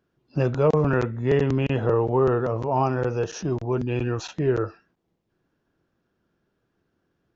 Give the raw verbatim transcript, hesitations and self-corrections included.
The governor gave me her word of honor that she wouldn't interfere.